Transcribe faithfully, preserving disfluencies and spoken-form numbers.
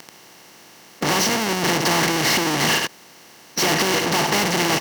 Va ser un retorn efímer, ja que va perdre la